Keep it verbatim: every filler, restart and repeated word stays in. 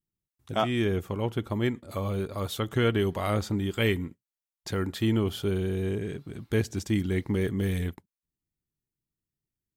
Ja. De øh, får lov til at komme ind, og, og så kører det jo bare sådan i ren Tarantinos øh, bedste stil, ikke? Med, med